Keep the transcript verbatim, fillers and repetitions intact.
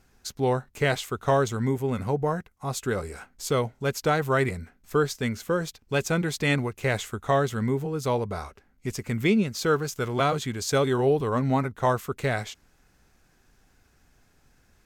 Explore Cash for Cars removal in Hobart, Australia. So, let's dive right in. First things first, let's understand what Cash for Cars removal is all about. It's a convenient service that allows you to sell your old or unwanted car for cash.